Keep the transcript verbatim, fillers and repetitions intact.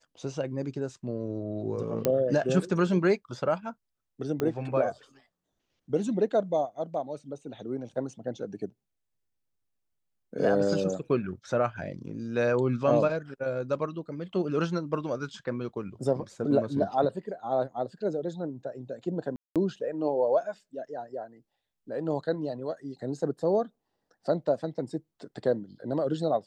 مسلسل اجنبي كده اسمه لا شفت بريزون بريك بصراحه. بريزون بريك بريزون بريك اربع اربع مواسم بس اللي حلوين، الخامس ما كانش قد كده. لا بس انا شفته كله بصراحه يعني. والفامباير ده برضو كملته، الاوريجينال برضو ما قدرتش اكمله كله. بس لا, لا على فكره على, على فكره ذا اوريجينال انت انت اكيد ما كملتوش لانه هو وقف يعني، لانه هو كان يعني كان لسه بتصور، فانت فانت نسيت تكمل. انما اوريجينال على